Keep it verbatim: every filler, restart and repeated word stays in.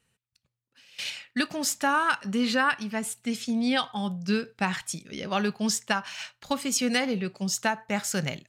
Le constat, déjà, il va se définir en deux parties. Il va y avoir le constat professionnel et le constat personnel.